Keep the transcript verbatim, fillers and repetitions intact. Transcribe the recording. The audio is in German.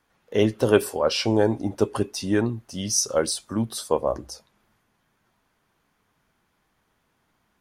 Ältere Forschungen interpretieren dies als blutsverwandt.